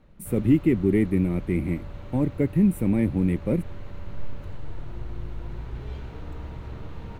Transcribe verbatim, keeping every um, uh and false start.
सभी के बुरे दिन आते हैं और कठिन समय होने पर